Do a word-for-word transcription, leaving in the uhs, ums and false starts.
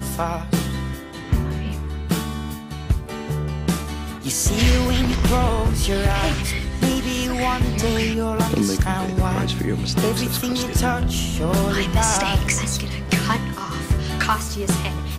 fast. You see it when you close your eyes. Maybe one day you'll understand why everything you touch surely dies. Mistakes. I'm gonna cut off Kostya's head